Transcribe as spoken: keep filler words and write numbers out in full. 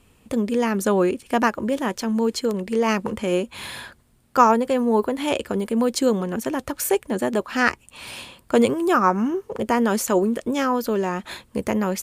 từng đi làm rồi thì các bạn cũng biết là trong môi trường đi làm cũng thế. Có những cái mối quan hệ, có những cái môi trường mà nó rất là toxic, nó rất là độc hại. Có những nhóm người ta nói xấu lẫn nhau, rồi là người ta nói